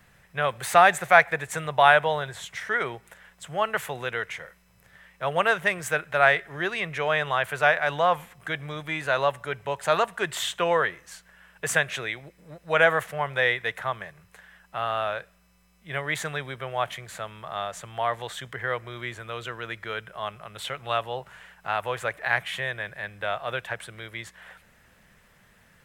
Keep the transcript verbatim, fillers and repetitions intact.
No, besides the fact that it's in the Bible and it's true, it's wonderful literature. Now, one of the things that, that I really enjoy in life is I, I love good movies, I love good books, I love good stories, essentially, w- whatever form they, they come in. Uh, you know, recently we've been watching some uh, some Marvel superhero movies, and those are really good on, on a certain level. Uh, I've always liked action and, and uh, other types of movies.